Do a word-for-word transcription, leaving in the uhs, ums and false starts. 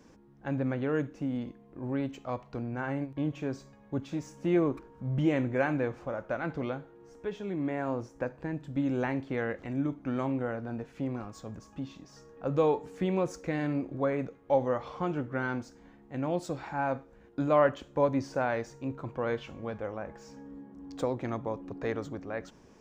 and the majority reach up to nine inches, which is still bien grande for a tarantula, especially males that tend to be lankier and look longer than the females of the species. Although females can weigh over one hundred grams and also have large body size in comparison with their legs. Talking about potatoes with legs,